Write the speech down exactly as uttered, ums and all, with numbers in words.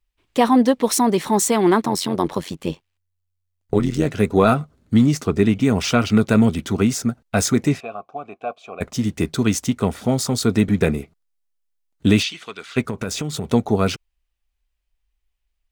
quarante-deux pour cent des Français ont l'intention d'en profiter. Olivia Grégoire, ministre déléguée en charge notamment du tourisme, a souhaité faire un point d'étape sur l'activité touristique en France en ce début d'année. Les chiffres de fréquentation sont encourageants.